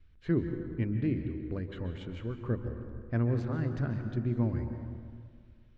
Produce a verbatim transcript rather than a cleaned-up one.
Phew, indeed, Blake's horses were crippled, and it was high time to be going.